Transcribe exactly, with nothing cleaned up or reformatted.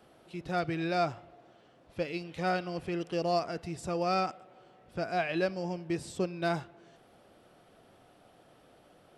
كتاب الله، فإن كانوا في القراءة سواء فأعلمهم بالسنة.